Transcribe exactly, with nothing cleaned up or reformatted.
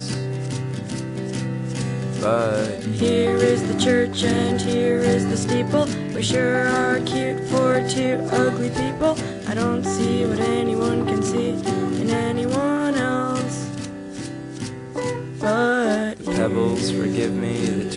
But here is the church and here is the steeple. We sure are cute for two ugly people. I don't see what anyone can see in anyone else but you. Pebbles, forgive me. The